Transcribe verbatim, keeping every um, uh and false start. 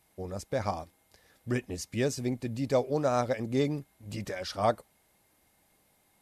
Onas per Haar. Britney Spears winkte Dieter ohne Haare entgegen. Dieter erschrak